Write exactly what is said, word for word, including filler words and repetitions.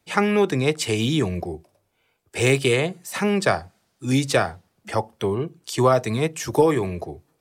향로 등의 제이 용구, 베개, 상자, 의자, 벽돌, 기와 등의 주거 용구,